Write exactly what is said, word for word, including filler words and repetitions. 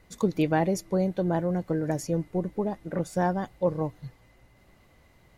Estos cultivares pueden tomar una coloración púrpura, rosada o roja.